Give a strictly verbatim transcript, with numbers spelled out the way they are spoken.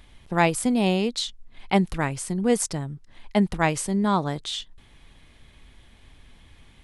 thrice in age, and thrice in wisdom, and thrice in knowledge.